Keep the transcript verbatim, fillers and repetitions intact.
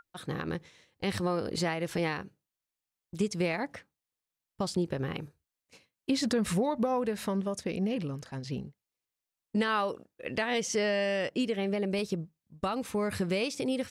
namen. En gewoon zeiden van ja, dit werk past niet bij mij. Is het een voorbode van wat we in Nederland gaan zien? Nou, daar is uh, iedereen wel een beetje bang voor geweest in ieder